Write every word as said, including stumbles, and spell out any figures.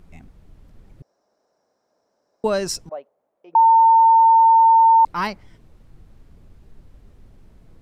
game. Was like I